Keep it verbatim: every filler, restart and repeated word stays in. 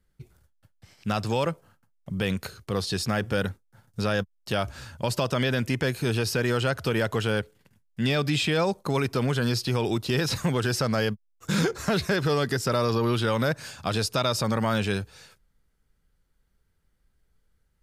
na dvor, bank, proste snajper, zajeb ťa. Ostal tam jeden typek, že Serioža, ktorý akože neodišiel kvôli tomu, že nestihol utiecť, alebo že sa najeb... A že potom, keď sa ráno zobudil, že one, a že stará sa normálne, že